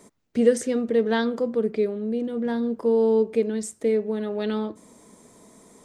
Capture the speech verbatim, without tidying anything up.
Pido siempre blanco porque un vino blanco que no esté bueno, bueno,